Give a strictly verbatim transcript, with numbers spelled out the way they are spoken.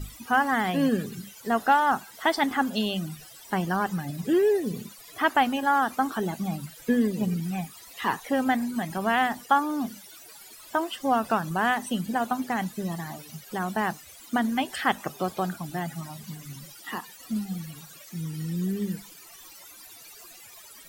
เพราะอะไรแล้วก็ถ้าฉันทำเองไปรอดไหมถ้าไปไม่รอดต้องคอลแลบไงอย่างนี้ไงค่ะคือมันเหมือนกับว่าต้องต้องชัวร์ก่อนว่าสิ่งที่เราต้องการคืออะไรแล้วแบบมันไม่ขัดกับตัวตนของแบรนด์ของเราเองค่ะอืม